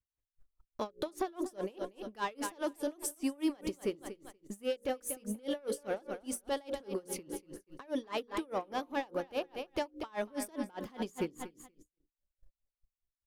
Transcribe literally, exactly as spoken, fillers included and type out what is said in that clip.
Auto চালকজনে গাড়ী চালকজনক চিঞৰি মাতিছিল, যিয়ে তেওঁক ছিগনেলৰ ওচৰত পিছ পেলাই থৈ গৈছিল আৰু লাইটটো ৰঙা হোৱাৰ আগতে তেওঁক পাৰ হৈ যোৱাত বাধা দিছিল।